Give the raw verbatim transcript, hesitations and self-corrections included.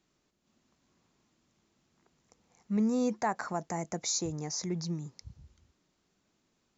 мне и так хватает общения с людьми